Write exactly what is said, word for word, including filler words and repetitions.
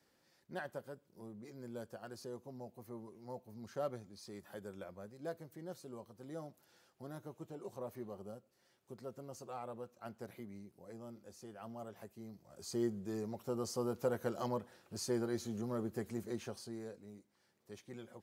نعتقد وبإذن الله تعالى سيكون موقف موقف مشابه للسيد حيدر العبادي، لكن في نفس الوقت اليوم هناك كتل أخرى في بغداد. كتلة النصر أعربت عن ترحيبه، وأيضا السيد عمار الحكيم والسيد مقتدى الصدر ترك الأمر للسيد رئيس الجمهورية بتكليف أي شخصية لتشكيل الحكومة.